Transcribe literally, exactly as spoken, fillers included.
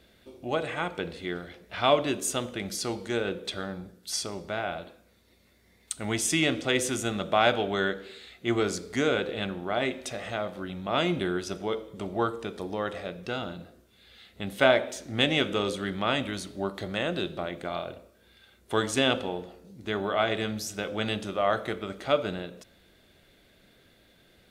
What happened here? How did something so good turn so bad? And we see in places in the Bible where it was good and right to have reminders of what the work that the Lord had done. In fact, many of those reminders were commanded by God. For example, there were items that went into the Ark of the Covenant.